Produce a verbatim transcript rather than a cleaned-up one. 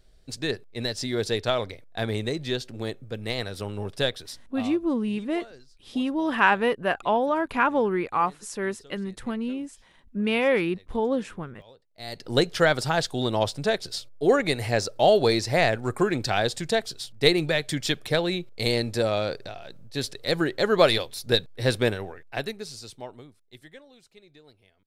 did in that C U S A title game. I mean, they just went bananas on North Texas. Would you believe it? He will have it that all our cavalry officers in the twenties married Polish women. At Lake Travis High School in Austin, Texas. Oregon has always had recruiting ties to Texas, dating back to Chip Kelly and uh, uh, just every everybody else that has been at Oregon. I think this is a smart move. If you're going to lose Kenny Dillingham,